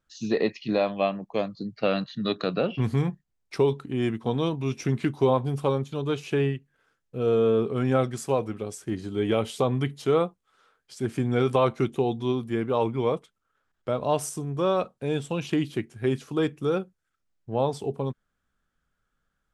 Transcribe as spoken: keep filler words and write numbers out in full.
Sizi etkileyen var mı Quentin Tarantino kadar? Hı hı. Çok iyi bir konu. Bu çünkü Quentin Tarantino'da şey e, ön yargısı vardı biraz seyircide. Yaşlandıkça işte filmleri daha kötü olduğu diye bir algı var. Ben aslında en son şeyi çekti. Hateful Eight'le Once Upon a